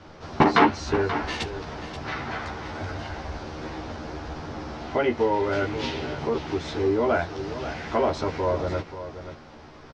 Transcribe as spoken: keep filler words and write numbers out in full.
siis panipoove korpus ei ole kalasabaga nagu